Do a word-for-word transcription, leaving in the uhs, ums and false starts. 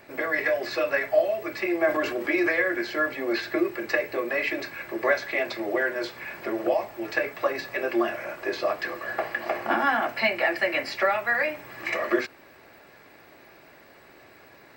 Berry Hill Sunday, all the team members will be there to serve you a scoop and take donations for breast cancer awareness. Their walk will take place in Atlanta this October. Ah, pink. I'm thinking strawberry. Strawberry.